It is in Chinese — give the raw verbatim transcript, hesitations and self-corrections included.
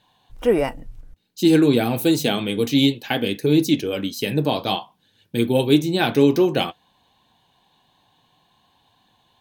志远，谢谢陆阳分享美国之音台北特约记者李贤的报道。美国维吉尼亚州州长